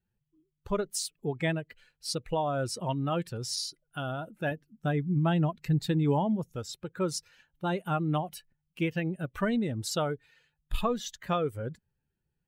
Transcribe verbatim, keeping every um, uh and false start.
put its organic suppliers on notice uh, that they may not continue on with this because they are not getting a premium. So post-COVID,